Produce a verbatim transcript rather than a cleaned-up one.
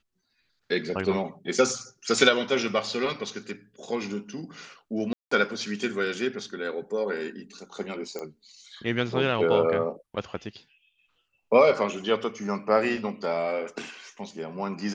Exactement. Et ça, ça c'est l'avantage de Barcelone parce que tu es proche de tout, ou au moins tu as la possibilité de voyager parce que l'aéroport est, est très, très bien desservi. Il est bien desservi l'aéroport, euh... ok. Ouais, pratique. Ouais, enfin, je veux dire, toi, tu viens de Paris, donc tu as, je pense qu'il y a moins de dix